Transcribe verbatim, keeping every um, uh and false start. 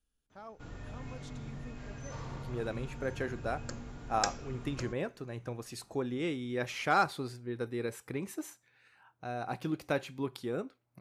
Primeiramente para te ajudar a o entendimento, né? Então você escolher e achar suas verdadeiras crenças, uh, aquilo que está te bloqueando.